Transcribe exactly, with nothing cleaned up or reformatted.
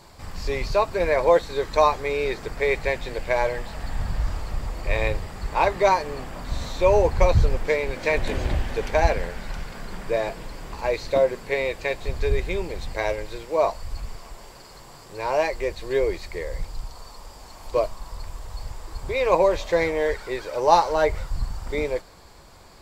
See, something that horses have taught me is to pay attention to patterns. And I've gotten so accustomed to paying attention to patterns that I started paying attention to the humans' patterns as well. Now that gets really scary. But being a horse trainer is a lot like being a